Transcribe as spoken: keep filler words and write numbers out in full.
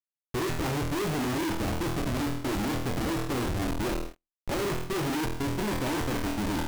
ایک طرح سے ہماری تعریف کے لیے سفارش کا اظہار کیا اور اس سے ہمیں فطری طور پر پوچھی گئی